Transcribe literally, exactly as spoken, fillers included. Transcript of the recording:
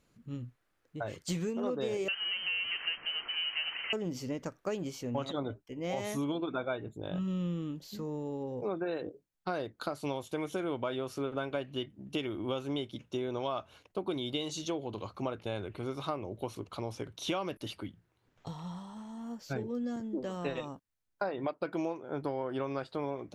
うん。で、はい。自分なので、のでやるんですよね。高いんですよね、あれっもちろんです。お、すてね。ごく高いですね。うーん、そなので、はい、か、そのステムセルを培養する段階で出る上積み液っていうのは、特に遺伝子情報とか含まれてないので、拒絶反応を起こす可能性が極めて低い。う。ああ、はい。そうなんで、だ。はい、全くも、うんと、いろんな人の